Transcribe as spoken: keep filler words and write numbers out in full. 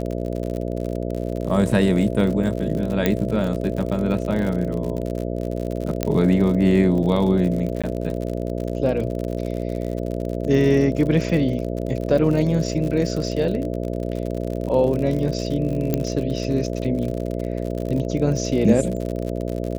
No, o sea, yo he visto algunas películas, no las he visto todas, no soy tan fan de la saga, pero tampoco digo que wow, me encanta. Claro. Eh, ¿Qué preferís? ¿Estar un año sin redes sociales o un año sin servicios de streaming? Tenéis que considerar